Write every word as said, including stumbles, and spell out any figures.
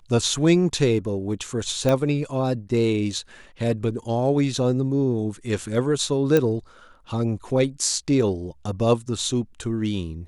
The swing table, which for seventy-odd days had been always on the move, if ever so little, hung quite still above the soup tureen.